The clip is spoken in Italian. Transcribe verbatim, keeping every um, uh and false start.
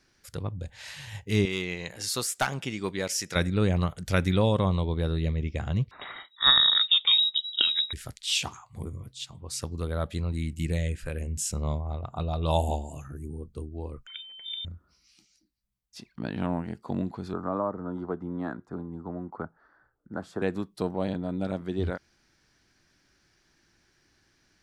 vabbè, e sono stanchi di copiarsi tra di loro, hanno, tra di loro hanno copiato gli americani. Li facciamo, li facciamo. Ho saputo che era pieno di, di reference, no? alla, alla lore di World of Warcraft. Sì, beh, diciamo che comunque sulla lore non gli puoi dire niente, quindi comunque lascerei tutto poi ad andare a vedere